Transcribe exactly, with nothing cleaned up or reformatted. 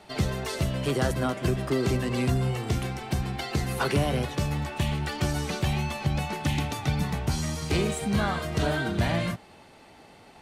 He does not look good in the nude. Forget it. He's not the man.